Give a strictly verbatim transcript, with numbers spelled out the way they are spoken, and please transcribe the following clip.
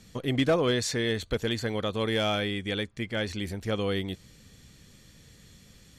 Invitado es especialista en oratoria y dialéctica, es licenciado en